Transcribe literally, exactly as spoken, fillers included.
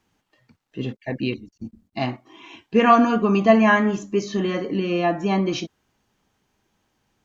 per capirsi. Eh. Però noi come italiani spesso le, le aziende ci